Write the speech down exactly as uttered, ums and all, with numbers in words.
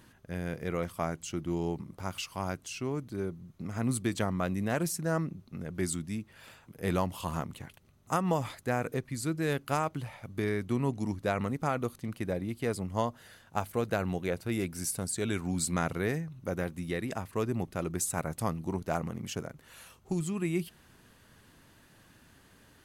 ارائه خواهد شد و پخش خواهد شد هنوز به جمع‌بندی نرسیدم، به زودی اعلام خواهم کرد. اما در اپیزود قبل به دو نوع گروه درمانی پرداختیم که در یکی از اونها افراد در موقعیت‌های اگزیستانسیال روزمره و در دیگری افراد مبتلا به سرطان گروه درمانی می‌شدند. حضور یک